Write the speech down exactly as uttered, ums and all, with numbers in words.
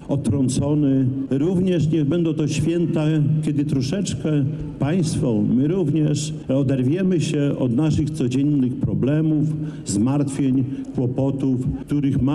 odtrącony. Również niech będą to święta, kiedy troszeczkę Państwo, my również oderwiemy się od naszych codziennych problemów, zmartwień, kłopotów, których mamy.